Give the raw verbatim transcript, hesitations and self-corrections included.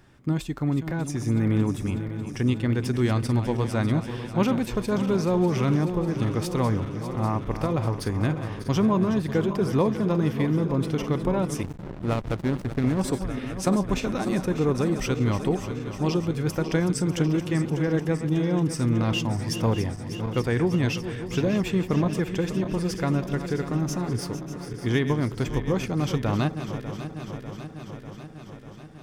Umiejętności komunikacji z innymi ludźmi. Czynnikiem decydującym o powodzeniu może być chociażby założenie odpowiedniego stroju, a portale aukcyjne możemy odnaleźć gadżety z logiem danej firmy bądź też korporacji. Dla pracujących w firmie osób samo posiadanie tego rodzaju przedmiotów może być wystarczającym czynnikiem uwiarygadniającym naszą historię. Tutaj również przydają się informacje wcześniej pozyskane w trakcie rekonesansu. Jeżeli bowiem ktoś poprosi o nasze dane,